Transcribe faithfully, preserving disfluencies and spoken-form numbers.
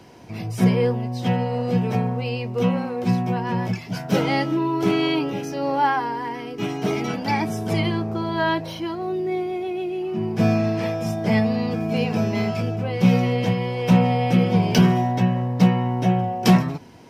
Sail me through the river's wide, spread my wings wide, and I still call out your name. Stand firm and pray.